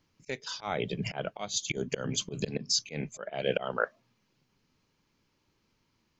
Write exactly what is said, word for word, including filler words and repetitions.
thick hide and had osteoderms within its skin for added armor.